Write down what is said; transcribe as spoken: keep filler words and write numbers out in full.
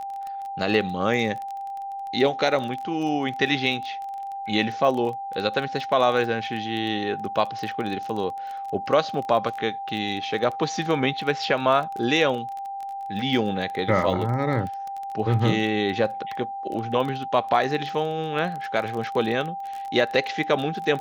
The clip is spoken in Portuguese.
na Alemanha. E é um cara muito inteligente. E ele falou exatamente essas palavras antes de, do Papa ser escolhido. Ele falou: o próximo Papa que, que chegar possivelmente vai se chamar Leão. Leon, né? Que ele cara. falou. Porque uhum. já porque os nomes dos papais eles vão, né? Os caras vão escolhendo. E até que fica muito tempo